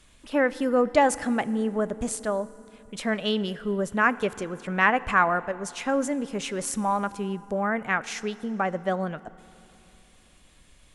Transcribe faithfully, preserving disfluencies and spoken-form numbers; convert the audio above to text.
care if Hugo does come at me with a pistol," returned Amy, who was not gifted with dramatic power, but was chosen because she was small enough to be borne out shrieking by the villain of the